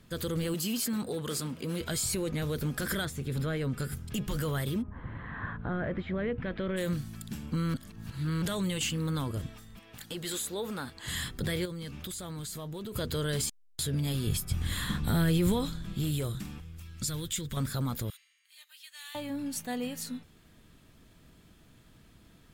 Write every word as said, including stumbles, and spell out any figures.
которым я удивительным образом, и мы сегодня об этом как раз-таки вдвоем как и поговорим. Это человек, который дал мне очень много. И, безусловно, подарил мне ту самую свободу, которая сейчас у меня есть. Его, ее зовут Чулпан Хаматова. Я покидаю столицу.